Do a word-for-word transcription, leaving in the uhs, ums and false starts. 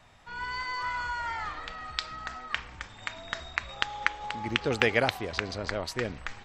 Gritos de gracias en San Sebastián.